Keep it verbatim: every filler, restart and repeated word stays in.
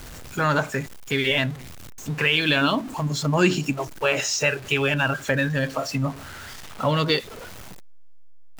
Lo notaste. Qué bien. Increíble, ¿no? Cuando sonó dije que no puede ser, qué buena referencia, me fascinó. A uno que